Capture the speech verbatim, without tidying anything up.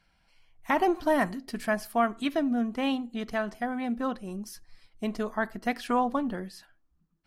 Adam planned to transform even mundane utilitarian buildings into architectural wonders.